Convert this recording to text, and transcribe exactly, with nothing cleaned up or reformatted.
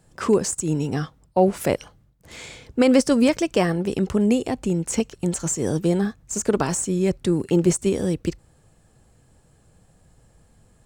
kursstigninger og fald. Men hvis du virkelig gerne vil imponere dine tech-interesserede venner, så skal du bare sige, at du investerede i Bitcoin.